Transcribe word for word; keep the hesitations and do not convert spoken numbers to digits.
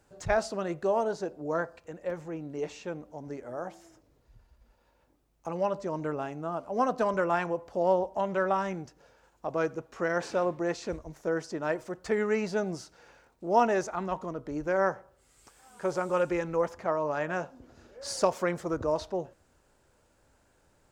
testimony, God is at work in every nation on the earth. And I wanted to underline that. I wanted to underline what Paul underlined about the prayer celebration on Thursday night for two reasons. One is I'm not going to be there because I'm going to be in North Carolina suffering for the gospel.